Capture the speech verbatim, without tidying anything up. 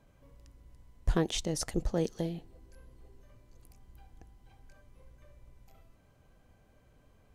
punch this completely.